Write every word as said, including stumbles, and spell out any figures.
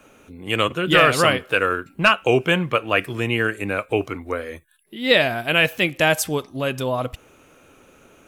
You know, there, there yeah, are some right. that are not open, but like linear in an open way. Yeah, and I think that's what led to a lot of people